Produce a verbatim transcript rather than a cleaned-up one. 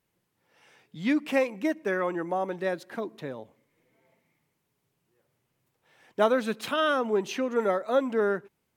You can't get there on your mom and dad's coattail. Now, there's a time when children are under